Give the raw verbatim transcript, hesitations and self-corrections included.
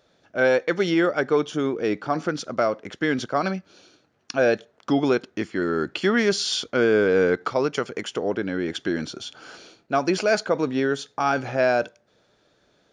Uh, every year I go to a conference about experience economy. Uh, Google it if you're curious. Uh, College of Extraordinary Experiences. Now, these last couple of years, I've had